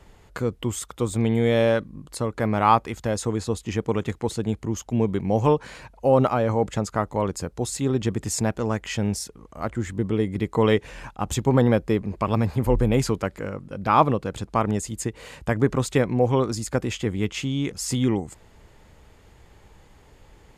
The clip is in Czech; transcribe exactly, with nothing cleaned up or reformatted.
Tusk to zmiňuje celkem rád i v té souvislosti, že podle těch posledních průzkumů by mohl on a jeho občanská koalice posílit, že by ty snap elections, ať už by byly kdykoliv, a připomeňme, ty parlamentní volby nejsou tak dávno, to je před pár měsíci, tak by prostě mohl získat ještě větší sílu.